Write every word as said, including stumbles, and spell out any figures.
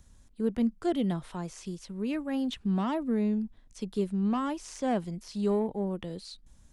You had been good enough, I see, to rearrange my room to give my servants your orders.